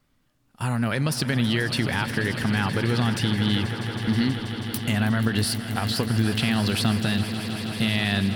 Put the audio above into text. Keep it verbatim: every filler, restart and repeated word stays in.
I don't know, it must have been a year or two after it had come out, but it was on T V. Mm-hmm. And I remember just, I was flipping through the channels or something, and